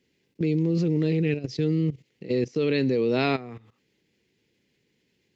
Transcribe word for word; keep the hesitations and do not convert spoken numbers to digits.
Vivimos en una generación eh, sobreendeudada.